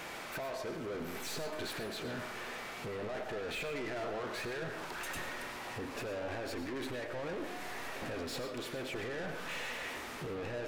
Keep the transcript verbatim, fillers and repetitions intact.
faucet with soap dispenser. And I'd like to show you how it works here. It uh, has a gooseneck on it. It has a soap dispenser here. It has